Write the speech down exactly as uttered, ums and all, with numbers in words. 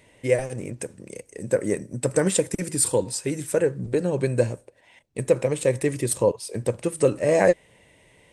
يعني انت انت يعني انت ما بتعملش اكتيفيتيز خالص، هي دي الفرق بينها وبين دهب. انت ما بتعملش اكتيفيتيز خالص، انت بتفضل قاعد